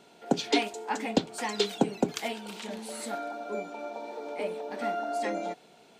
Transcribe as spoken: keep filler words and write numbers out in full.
Hey, I can't stand you. Hey, just shut. Ooh. Hey, I can't stand you.